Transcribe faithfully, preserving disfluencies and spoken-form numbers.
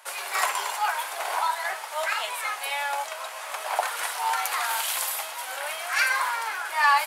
Okay, so now, uh, yeah, I